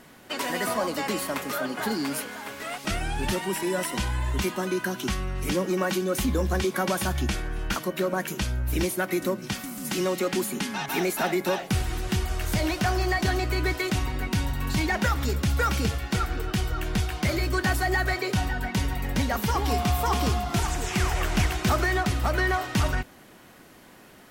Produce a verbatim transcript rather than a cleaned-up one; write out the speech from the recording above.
I just want you to do something for me, please. With your pussy also, put it on the cocky. You don't imagine you sit down on the Kawasaki. Cock up your body, see me slap it up. Skin out your pussy, see me stab it up. Send me down in a your nitty-gritty. She a broke it, broke it. Belly good as well already. Me a fuck it, fuck it. Hubble up, hubble up.